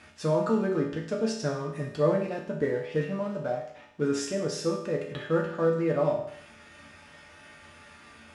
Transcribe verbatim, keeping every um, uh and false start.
So Uncle Wiggily picked up a stone and throwing it at the bear hit him on the back, where the skin was so thick it hurt hardly at all.